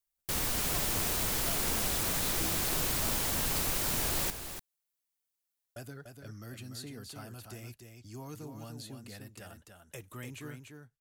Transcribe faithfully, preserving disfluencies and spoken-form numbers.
Weather, emergency, or time of day, you're the ones who get it done. At Grainger,